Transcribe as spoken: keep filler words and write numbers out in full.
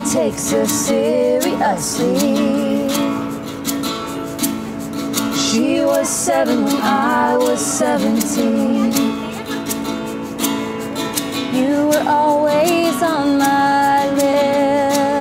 takes her seriously. She was seven when I was seventeen. You were always on my